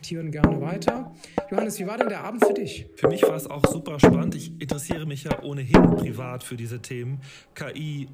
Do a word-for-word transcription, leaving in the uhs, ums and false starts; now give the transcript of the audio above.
gerne weiter. Johannes, wie war denn der Abend für dich? Für mich war es auch super spannend. Ich interessiere mich ja ohnehin privat für diese Themen. K I